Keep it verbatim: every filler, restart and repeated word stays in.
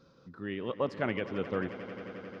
Agree. Let's kind of get to the thirty.